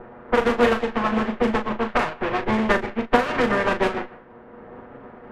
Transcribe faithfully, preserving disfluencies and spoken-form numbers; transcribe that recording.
Proprio quello che stavamo dicendo poco fa, che l'agenda digitale noi l'abbiamo